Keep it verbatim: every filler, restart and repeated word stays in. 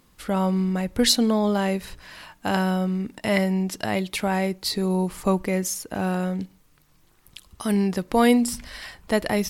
from my personal life, um, and I'll try to focus um, on the points that I